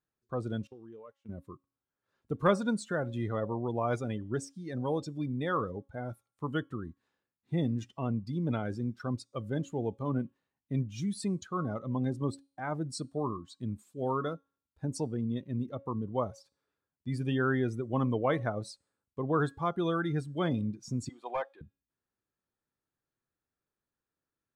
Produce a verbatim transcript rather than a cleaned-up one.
presidential re-election effort. The president's strategy, however, relies on a risky and relatively narrow path for victory, hinged on demonizing Trump's eventual opponent and juicing turnout among his most avid supporters in Florida, Pennsylvania, and the upper Midwest. These are the areas that won him the White House, but where his popularity has waned since he was elected.